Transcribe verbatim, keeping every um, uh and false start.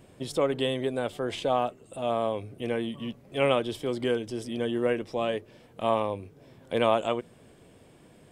You start a game, getting that first shot, um, you know, you, you, I don't know, it just feels good. It just, you know, you're ready to play. Um, you know, I, I would.